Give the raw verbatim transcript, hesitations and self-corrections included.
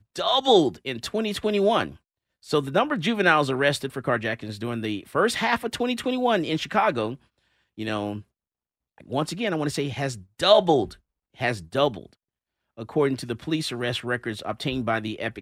doubled in twenty twenty-one. So the number of juveniles arrested for carjackings during the first half of twenty twenty-one in Chicago, you know, once again, I want to say has doubled, has doubled, according to the police arrest records obtained by the Epic